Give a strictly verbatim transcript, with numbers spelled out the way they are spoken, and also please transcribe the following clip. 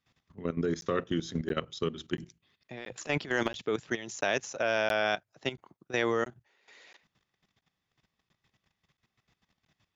when they start using the app, so to speak. Uh, thank you very much both for your insights. Uh, I think they were